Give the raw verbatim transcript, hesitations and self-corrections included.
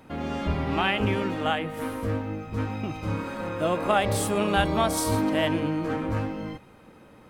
My new life, though quite soon that must end,